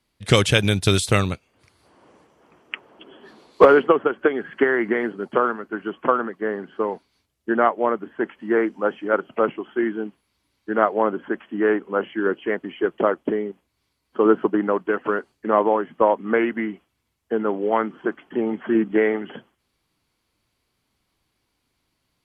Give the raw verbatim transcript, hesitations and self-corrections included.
Coach, heading into this tournament? Well, there's no such thing as scary games in the tournament. They're just tournament games. So you're not one of the sixty-eight unless you had a special season. You're not one of the sixty-eight unless you're a championship-type team. So this will be no different. You know, I've always thought maybe in the one sixteen seed games,